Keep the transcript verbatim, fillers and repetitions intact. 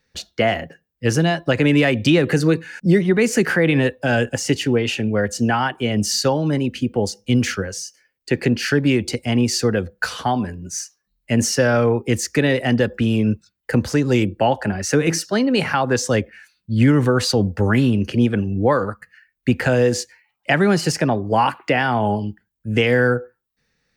dead, isn't it? Like, I mean, the idea, because you're, you're basically creating a, a, a situation where it's not in so many people's interests to contribute to any sort of commons. And so it's going to end up being completely balkanized. So explain to me how this like universal brain can even work, because everyone's just going to lock down their